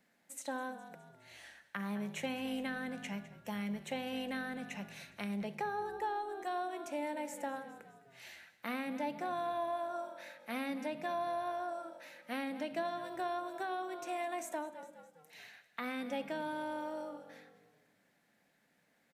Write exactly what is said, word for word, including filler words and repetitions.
Stop. I'm a train on a track, I'm a train on a track, and I go and go and go until I stop. And I go, and I go, and I go and go and go until I stop. And I go.